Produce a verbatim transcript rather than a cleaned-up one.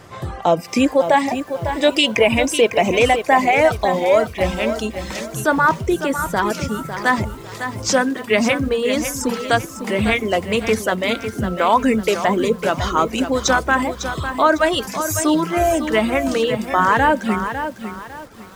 अवधि होता है जो कि ग्रहण से पहले लगता है और ग्रहण की समाप्ति के साथ ही लगता है। चंद्र ग्रहण में सूतक ग्रहण लगने के समय नौ घंटे पहले प्रभावी हो जाता है और वहीं सूर्य ग्रहण में बारह घंटे